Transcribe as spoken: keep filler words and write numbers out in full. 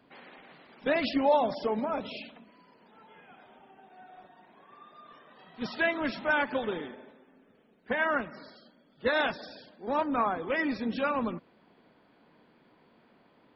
Thank you all so much. Distinguished faculty, parents, guests, alumni, ladies and gentlemen.